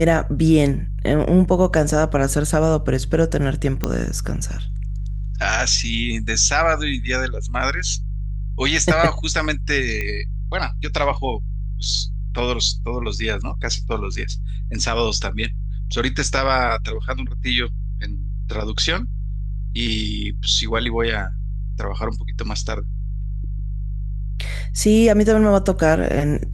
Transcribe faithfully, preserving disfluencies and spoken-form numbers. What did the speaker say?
Era bien, eh, un poco cansada para ser sábado, pero espero tener tiempo de descansar. Ah, sí, de sábado y Día de las Madres. Hoy estaba justamente, bueno, yo trabajo pues, todos, los- todos los días, ¿no? Casi todos los días, en sábados también. Pues ahorita estaba trabajando un ratillo en traducción y pues igual y voy a trabajar un poquito más tarde. Sí, a mí también me va a tocar. En,